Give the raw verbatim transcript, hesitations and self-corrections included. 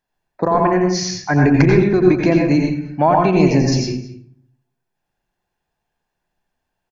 prominence and grew to become the Martin Agency.